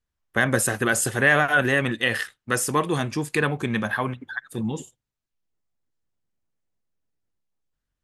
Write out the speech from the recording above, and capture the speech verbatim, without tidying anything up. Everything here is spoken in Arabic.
فاهم؟ بس هتبقى السفريه بقى اللي هي من الاخر، بس برضو هنشوف كده، ممكن نبقى نحاول نجيب حاجه في النص.